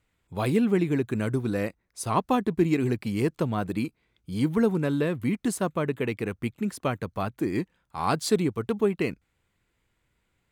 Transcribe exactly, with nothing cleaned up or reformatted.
வயல்வெளிகளுக்கு நடுவுல சாப்பாட்டு பிரியர்களுக்கு ஏத்த மாதிரி இவ்வளவு நல்ல வீட்டு சாப்பாடு கிடைக்கிற பிக்னிக் ஸ்பாட்ட பாத்து ஆச்சரியப்பட்டு போயிட்டேன்.